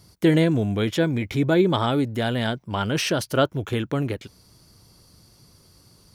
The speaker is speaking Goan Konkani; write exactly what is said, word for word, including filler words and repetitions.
तिणें मुंबयच्या मिठीबाई महाविद्यालयांत मानसशास्त्रांत मुखेलपण घेतलें.